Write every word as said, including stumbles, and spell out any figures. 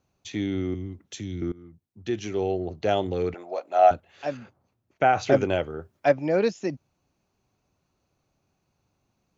to to digital download and whatnot I've, faster I've, than ever. I've noticed that